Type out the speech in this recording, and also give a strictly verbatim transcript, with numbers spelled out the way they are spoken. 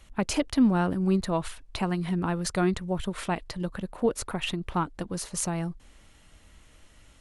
I tipped him well and went off, telling him I was going to Wattle Flat to look at a quartz crushing plant that was for sale.